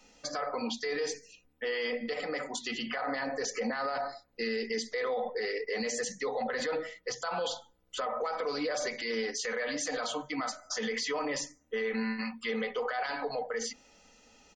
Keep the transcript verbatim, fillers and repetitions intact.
estar con ustedes. Eh, déjenme justificarme antes que nada, eh, espero eh, en este sentido comprensión. Estamos o sea, cuatro días de que se realicen las últimas elecciones eh, que me tocarán como presidente